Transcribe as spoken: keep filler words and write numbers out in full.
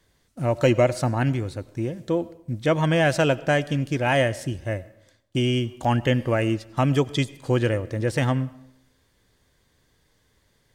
कई बार समान भी हो सकती है। तो जब हमें ऐसा लगता है कि इनकी राय ऐसी है कि कंटेंट वाइज हम जो चीज़ खोज रहे होते हैं, जैसे हम